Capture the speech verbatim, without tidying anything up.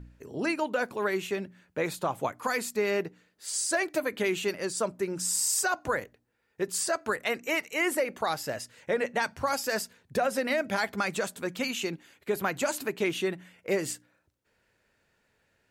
legal declaration based off what Christ did. Sanctification is something separate. It's separate, and it is a process, and it, that process doesn't impact my justification, because my justification is